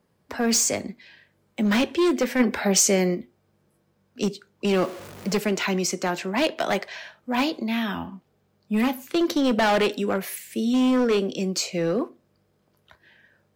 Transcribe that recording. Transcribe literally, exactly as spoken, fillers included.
person. It might be a different person each, you know, a different time you sit down to write, but like right now, you're not thinking about it, you are feeling into